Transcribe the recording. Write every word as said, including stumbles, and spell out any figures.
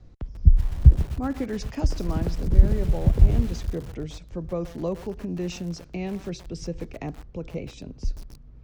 Marketers customize the variable and descriptors for both local conditions and for specific applications.